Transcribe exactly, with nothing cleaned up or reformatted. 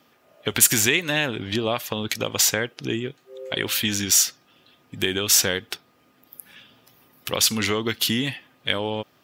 Eu pesquisei, né? Vi lá falando que dava certo, daí eu, aí eu fiz isso. E daí deu certo. Próximo jogo aqui é o